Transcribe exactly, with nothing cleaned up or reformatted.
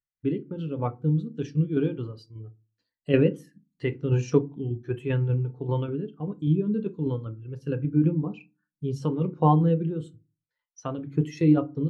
Black Mirror'a baktığımızda da şunu görüyoruz aslında. Evet, teknoloji çok kötü yönlerini kullanabilir ama iyi yönde de kullanılabilir. Mesela bir bölüm var, insanları puanlayabiliyorsun. Sana bir kötü şey yaptığında